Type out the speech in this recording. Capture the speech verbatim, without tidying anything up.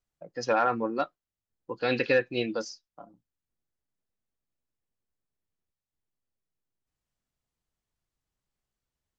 كأس العالم ولا لأ، وكمان ده كده اتنين بس.